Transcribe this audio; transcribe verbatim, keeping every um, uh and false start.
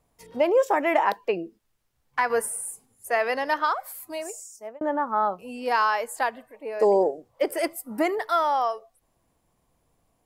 When you started acting? I was seven and a half, maybe. Seven and a half? Yeah, I started pretty early. So, it's it's been a